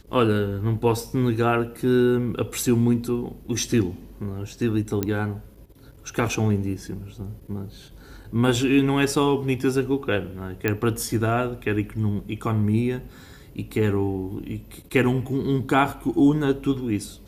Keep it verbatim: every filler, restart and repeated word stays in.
Olha, não posso negar que aprecio muito o estilo, não é? O estilo italiano. Os carros são lindíssimos, não é? Mas, mas não é só a boniteza que eu quero, não é? Quero praticidade, quero econo- economia e quero, e que- quero um, um carro que una tudo isso.